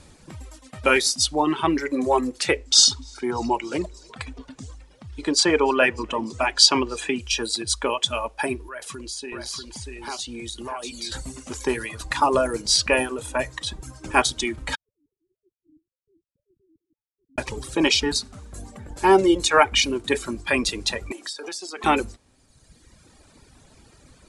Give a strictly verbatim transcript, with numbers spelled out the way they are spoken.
Boasts one hundred and one tips for your modelling. You can see it all labelled on the back. Some of the features it's got are paint references, references how to use light, the theory of colour and scale effect, how to do metal finishes, and the interaction of different painting techniques. So this is a kind of